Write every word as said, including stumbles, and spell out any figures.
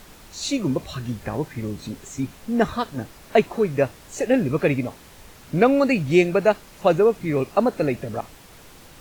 Sigumba Pagi Tao Firozi, see, Nahakna, I quit the Sedan Libacarino. None of the Yang Bada, Fazava Firol Amatalaitabra.